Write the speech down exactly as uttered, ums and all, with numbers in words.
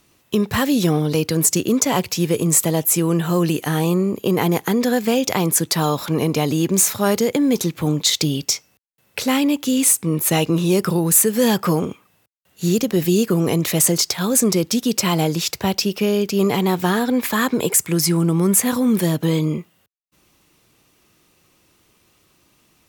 Im Pavillon lädt uns die interaktive Installation Holy ein, in eine andere Welt einzutauchen, in der Lebensfreude im Mittelpunkt steht. Kleine Gesten zeigen hier große Wirkung. Jede Bewegung entfesselt tausende digitaler Lichtpartikel, die in einer wahren Farbenexplosion um uns herumwirbeln.